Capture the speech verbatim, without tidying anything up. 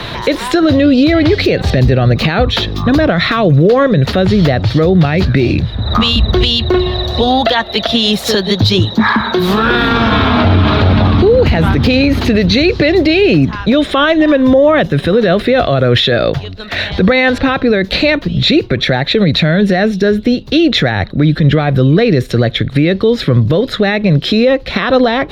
It's still a new year and you can't spend it on the couch, no matter how warm and fuzzy that throw might be. Beep, beep. Who got the keys to the Jeep? Who has the keys to the Jeep? Indeed. You'll find them and more at the Philadelphia Auto Show. The brand's popular Camp Jeep attraction returns, as does the E-Track, where you can drive the latest electric vehicles from Volkswagen, Kia, Cadillac,